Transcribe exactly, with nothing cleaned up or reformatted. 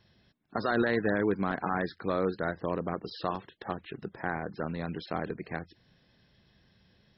As I lay there with my eyes closed, I thought about the soft touch of the pads on the underside of the cat's